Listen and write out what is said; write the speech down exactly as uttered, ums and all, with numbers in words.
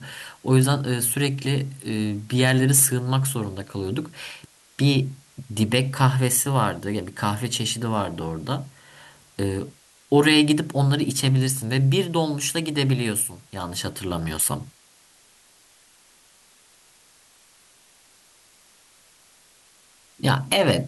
O yüzden e, sürekli e, bir yerlere sığınmak zorunda kalıyorduk. Bir dibek kahvesi vardı. Yani bir kahve çeşidi vardı orada. E, Oraya gidip onları içebilirsin ve bir dolmuşla gidebiliyorsun yanlış hatırlamıyorsam. Ya evet.